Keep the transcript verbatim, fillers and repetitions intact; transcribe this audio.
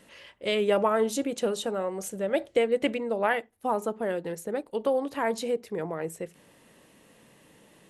E, yabancı bir çalışan alması demek devlete bin dolar fazla para ödemesi demek. O da onu tercih etmiyor maalesef.